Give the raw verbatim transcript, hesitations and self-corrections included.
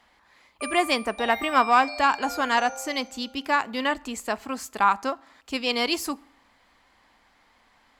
e presenta per la prima volta la sua narrazione tipica di un artista frustrato che viene risucchiato